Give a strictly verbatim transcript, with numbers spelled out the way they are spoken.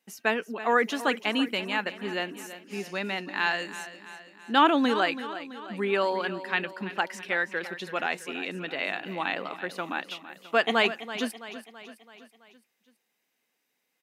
especially, or just like anything, yeah, that presents these women as not only like real and kind of complex characters, which is what I see in Medea and why I love her so much, but like just